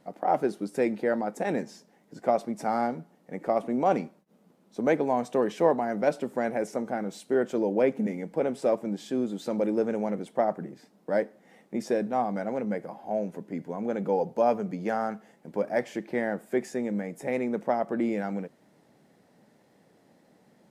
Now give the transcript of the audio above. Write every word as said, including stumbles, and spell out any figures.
My profits was taking care of my tenants. It cost me time and it cost me money. So make a long story short, my investor friend had some kind of spiritual awakening and put himself in the shoes of somebody living in one of his properties, right? And he said, nah, man, I'm going to make a home for people. I'm going to go above and beyond and put extra care in fixing and maintaining the property, and I'm going to